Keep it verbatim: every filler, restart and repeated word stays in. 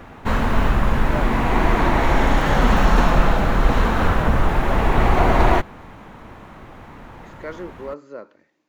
Скажи в глаза-то.